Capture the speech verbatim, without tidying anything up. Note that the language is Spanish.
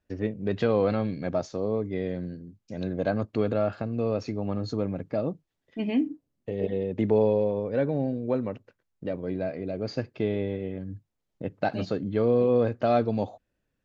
Sí, sí. De hecho, bueno, me pasó que mm, en el verano estuve trabajando así como en un supermercado, Ujú. eh, tipo, era como un Walmart. Ya, pues, y la, y la cosa es que está, no Sí. sé, yo estaba como